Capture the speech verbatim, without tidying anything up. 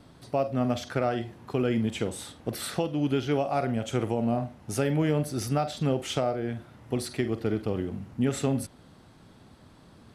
Spadł na nasz kraj kolejny cios. Od wschodu uderzyła Armia Czerwona, zajmując znaczne obszary polskiego terytorium, niosąc